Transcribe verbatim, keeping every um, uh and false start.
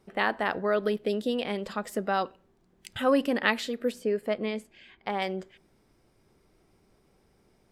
that, that worldly thinking, and talks about how we can actually pursue fitness and